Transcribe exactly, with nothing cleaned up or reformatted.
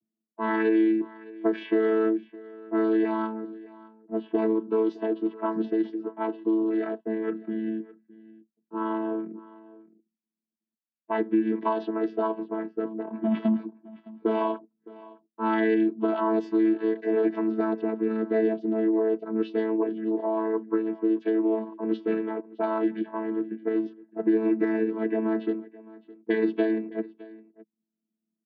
I, for sure, early on, I struggled with those types of conversations. Absolutely, I think it'd be, um, I'd be the imposter myself is what I said that. So, I, but honestly, it, it really comes down to at the end of the day, you have to know your worth, understand what you are bringing to the table, understand that value behind it, because at the end of the day, like I mentioned, like I mentioned, it's been, it's been,